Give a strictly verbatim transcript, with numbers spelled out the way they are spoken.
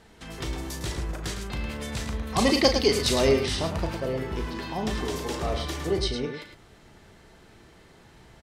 America থেকে জয়ের সাক্ষাৎকারের একটি অংশ প্রকাশ করেছে